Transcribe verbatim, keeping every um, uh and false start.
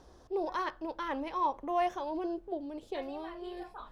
หนูอ่านหนูอ่านไม่ออกด้วยค่ะว่ามันปุ่มมันเขียนว่า